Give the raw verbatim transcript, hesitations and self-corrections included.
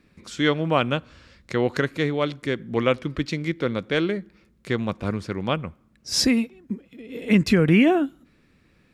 acción humana que vos crees que es igual que volarte un pichinguito en la tele que matar a un ser humano. Sí, en teoría